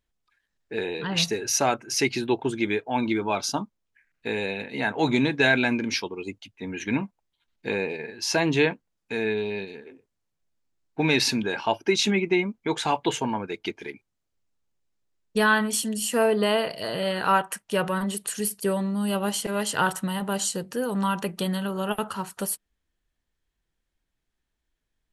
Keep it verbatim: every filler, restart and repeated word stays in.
Ee, Evet. işte saat sekiz dokuz gibi on gibi varsam e, yani o günü değerlendirmiş oluruz ilk gittiğimiz günün. Ee, sence e, bu mevsimde hafta içi mi gideyim yoksa hafta sonuna mı denk getireyim? Yani şimdi şöyle e, artık yabancı turist yoğunluğu yavaş yavaş artmaya başladı. Onlar da genel olarak hafta